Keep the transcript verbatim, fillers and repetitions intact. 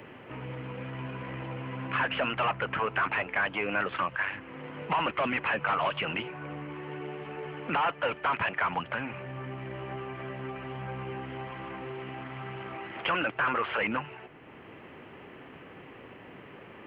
หากฉันตลับตัวเธอตามแผนการยืนนะลูกน้องกันบ้ามันต้องมีแผนการหล่อเฉียงนี้đã từ tam thành cả một thân trong lần tam được sấy nông